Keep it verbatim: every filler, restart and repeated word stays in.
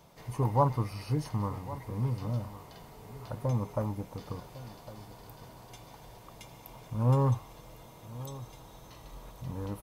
Что, вам тут жить можно? Я не знаю. Хотя мы там где-то тут. Ну,